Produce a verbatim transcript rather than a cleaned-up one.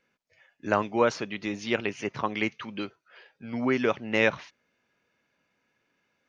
L'angoisse du désir les étranglait tous deux, nouait leurs nerfs.